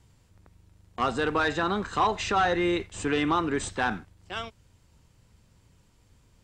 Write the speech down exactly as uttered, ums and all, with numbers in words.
Azərbaycanın xalq şairi Süleyman Rüstəm. Sən